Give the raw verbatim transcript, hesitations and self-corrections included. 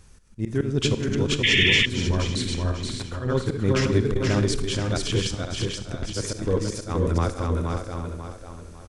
Neither of the children will see marks, marks, cardinals of nature, leaving counties, fish, fish, fish, fish, fish, fish, found them, I found them, I found them, I found them.